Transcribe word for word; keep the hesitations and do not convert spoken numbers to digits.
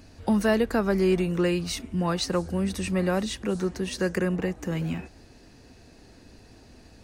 Um velho cavalheiro inglês mostra alguns dos melhores produtos da Grã-Bretanha.